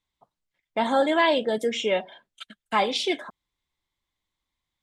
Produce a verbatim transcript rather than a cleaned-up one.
然后另外一个就是韩式烤。